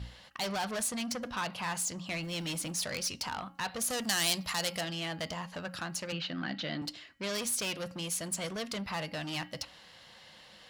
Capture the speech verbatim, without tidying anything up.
I love listening to the podcast and hearing the amazing stories you tell. Episode nine, Patagonia, the death of a conservation legend, really stayed with me since I lived in Patagonia at the time.